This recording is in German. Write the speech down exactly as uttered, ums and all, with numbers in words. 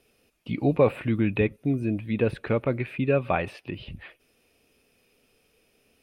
Die Oberflügeldecken sind wie das Körpergefieder weißlich.